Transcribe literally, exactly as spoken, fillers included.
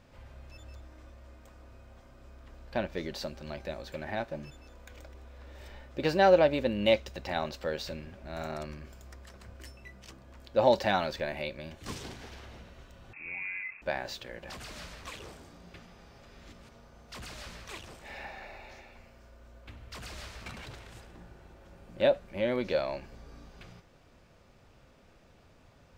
Kind of figured something like that was going to happen. Because now that I've even nicked the townsperson, um, the whole town is going to hate me. Bastard. Yep, here we go.